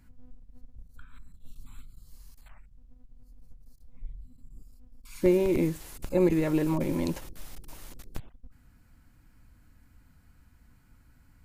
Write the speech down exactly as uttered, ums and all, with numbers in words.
Sí, es envidiable el movimiento.